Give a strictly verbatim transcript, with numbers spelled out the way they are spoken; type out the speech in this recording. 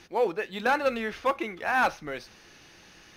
Whoa, that you landed on your fucking ass, Merce.